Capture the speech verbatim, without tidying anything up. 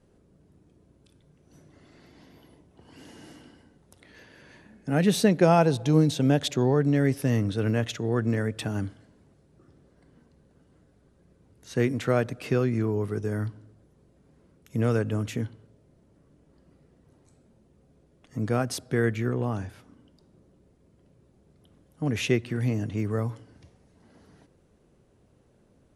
And I just think God is doing some extraordinary things at an extraordinary time. Satan tried to kill you over there. You know that, don't you? And God spared your life. I want to shake your hand, hero.